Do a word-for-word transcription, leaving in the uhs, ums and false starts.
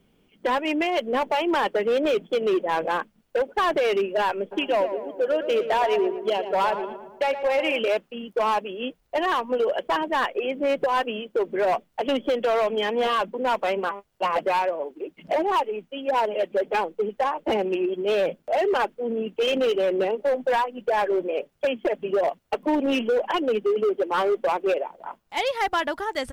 ဒါပေမဲ့နောက်ပိုင်းမှာသတင်းတွေဖြစ်နေတာကဒုက္ခတွေတွေကမရှိတော့ဘူးသူတို့ဒေသတွေကိုပြန်သွားပြီးတိုက်ပွဲတွေလည်းပြီးသွားပြီးအဲ့ဒါမလို့အစအစအေးဆေးသွားပြီးဆိုပြီးတော့အလူရှင်တော်တော်များများခုနောက်ပိုင်းမှာလာကြတော့ဘူးလေအဲ့ဒါတွေသိရတဲ့အတွက်ကြောင့်ဒေသခံတွေနဲ့အဲ့မှာကူညီပေးနေတဲ့လမ်းကုန်းပရာဟိတတို့နဲ့ထိတ်ဆက်ပြီးတော့အကူအညီလိုအပ်နေသေးလို့ကျွန်တော်တို့သွားခဲ့တာပါအဲ့ဒီဟိုက်ပါဒုက္ခသည်စ